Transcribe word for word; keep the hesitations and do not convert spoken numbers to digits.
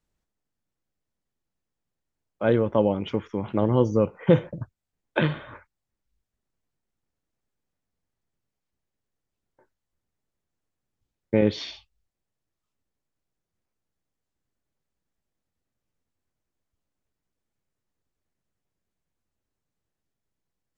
ايوه طبعا شفته، احنا هنهزر. ماشي.